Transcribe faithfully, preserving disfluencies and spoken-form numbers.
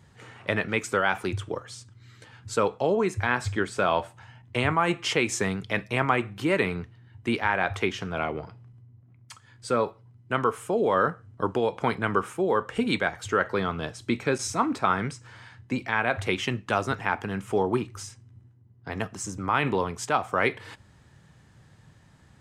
and it makes their athletes worse. So always ask yourself, am I chasing and am I getting the adaptation that I want? So number four, or bullet point number four, piggybacks directly on this, because sometimes the adaptation doesn't happen in four weeks. I know this is mind-blowing stuff, right?